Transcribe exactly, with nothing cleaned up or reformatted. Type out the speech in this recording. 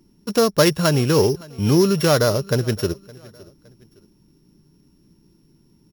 ప్రస్తుత పైథానీలో నూలు జాడ కనిపించదు.